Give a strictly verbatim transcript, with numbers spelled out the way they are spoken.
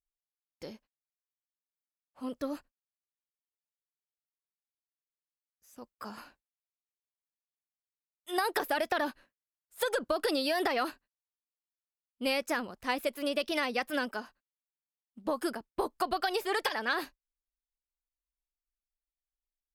って本当？そっか。なんかされたらすぐ僕に言うんだよ。姉ちゃんを大切にできないやつなんか僕がボッコボコにするからな。